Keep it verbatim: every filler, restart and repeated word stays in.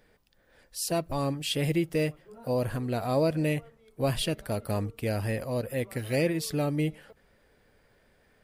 सब आम शहरी थे और हमला आवर ने वहशत का काम किया है और एक गैर इस्लामी